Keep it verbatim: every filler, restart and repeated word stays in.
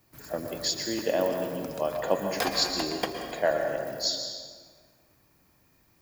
from extruded aluminium by Coventry Steel Caravans.